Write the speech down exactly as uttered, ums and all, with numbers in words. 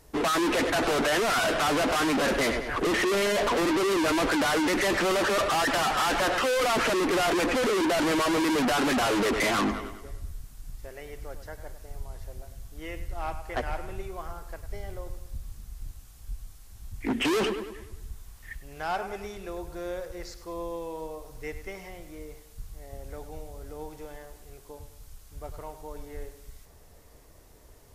पानी के टप होता है ना, ताजा पानी करते हैं, उसमें उर्दू में नमक डाल देते हैं थोड़ा सा, आटा आटा थोड़ा सा मिकदार में, थोड़ी मिकदार में, मामूली मिकदार में डाल देते हैं हम। चले ये तो अच्छा करते हैं माशाल्लाह। ये तो आपके नॉर्मली वहाँ करते हैं लोग जी? नॉर्मली लोग इसको देते हैं, ये लोगों लोग जो हैं इनको बकरों को ये